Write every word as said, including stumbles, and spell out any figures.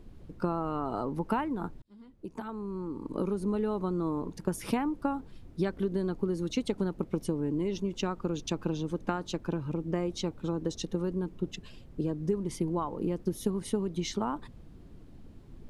така вокальна, і там розмальовано така схемка, як людина коли звучить, як вона пропрацьовує нижню чакру, чакра живота, чакра грудей, чакра де щитовидна. Тут я дивлюся і вау, я до всього-всього дійшла.